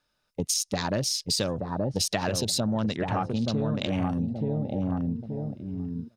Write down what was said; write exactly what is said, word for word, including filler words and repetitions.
It's status. So status, the status so of someone that you're talking to, and, and, and, and